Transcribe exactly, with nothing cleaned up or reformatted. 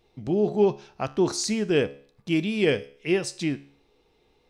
Burgo, a torcida queria este